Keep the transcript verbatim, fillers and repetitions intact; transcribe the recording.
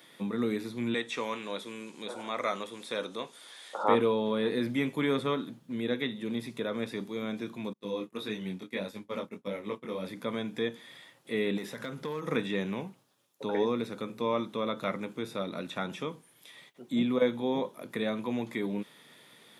nombre lo dice, es un lechón, no es un, no es un marrano, es un cerdo. Ajá. Pero es, es bien curioso, mira que yo ni siquiera me sé obviamente como todo el procedimiento que hacen para prepararlo, pero básicamente eh, le sacan todo el relleno, todo, okay. le sacan toda, toda la carne pues al, al chancho, uh-huh. y luego crean como que un